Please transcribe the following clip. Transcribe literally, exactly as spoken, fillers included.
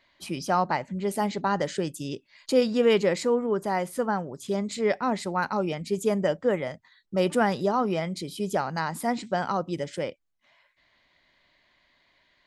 取消百分之三十八的税级，这意味着收入在四万五千至二十万澳元之间的个人，每赚一澳元只需缴纳三十分澳币的税。